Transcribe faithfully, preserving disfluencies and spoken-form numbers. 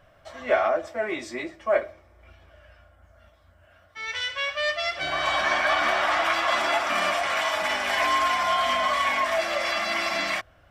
Yeah, it's very easy. Try it.